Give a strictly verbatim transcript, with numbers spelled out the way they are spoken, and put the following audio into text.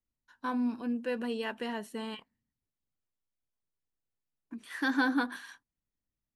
हम उन पे भैया पे हंसे हैं।